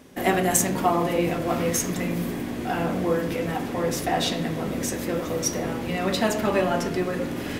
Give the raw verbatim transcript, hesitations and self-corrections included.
evanescent quality of what makes something uh, work in that porous fashion and what makes it feel closed down, you know, which has probably a lot to do with